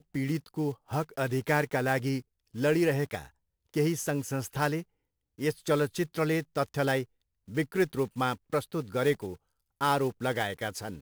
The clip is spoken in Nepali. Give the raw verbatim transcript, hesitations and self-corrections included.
पीडितको हक अधिकारका लागि लडिरहेका केही सङ्घ-संस्थाले यस चलचित्रले तथ्यलाई विकृत रूपमा प्रस्तुत गरेको आरोप लगाएका छन्।